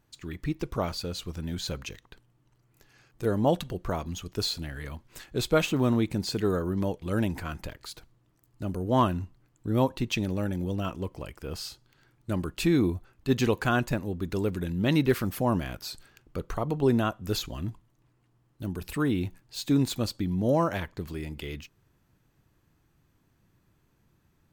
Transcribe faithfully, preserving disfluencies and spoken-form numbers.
to repeat the process with a new subject. There are multiple problems with this scenario, especially when we consider a remote learning context. Number one, remote teaching and learning will not look like this. Number two, digital content will be delivered in many different formats, but probably not this one. Number three, students must be more actively engaged.